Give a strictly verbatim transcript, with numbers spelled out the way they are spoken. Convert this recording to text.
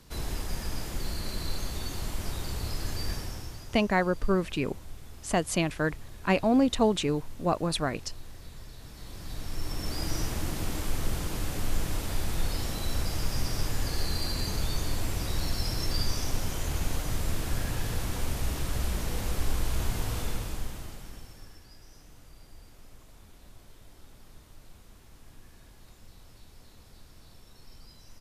"Think I reproved you," said Sanford. "I only told you what was right."